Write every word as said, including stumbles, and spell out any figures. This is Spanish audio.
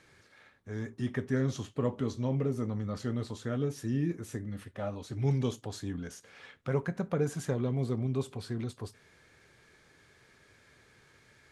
eh, y que tienen sus propios nombres, denominaciones sociales y significados y mundos posibles. Pero ¿qué te parece si hablamos de mundos posibles? Pues